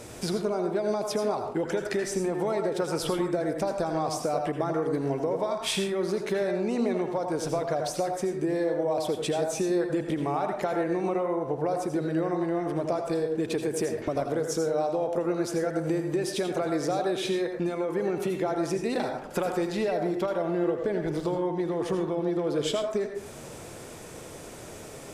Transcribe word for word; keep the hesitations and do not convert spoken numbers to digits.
Discută la nivel național. Eu cred că este nevoie de această solidaritate a noastră a primarilor din Moldova și eu zic că nimeni nu poate să facă abstracție de o asociație de primari care numără o populație de un milion, un milion jumătate de cetățeni. Dacă vreți, a doua problemă este legată de descentralizare și ne lovim în fiecare zi de ea. Strategia viitoare a Uniunii Europene pentru două mii douăzeci și unu două mii douăzeci și șapte